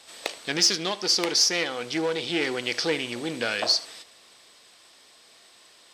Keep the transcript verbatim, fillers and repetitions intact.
Now this is not the sort of sound you want to hear when you're cleaning your windows.